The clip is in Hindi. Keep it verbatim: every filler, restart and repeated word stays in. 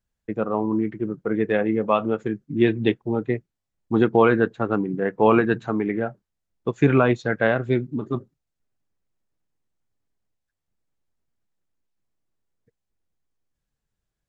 कर रहा हूँ नीट के पेपर की तैयारी के बाद मैं फिर ये देखूंगा कि मुझे कॉलेज अच्छा सा मिल जाए। कॉलेज अच्छा मिल गया तो फिर लाइफ सेट है यार, फिर मतलब।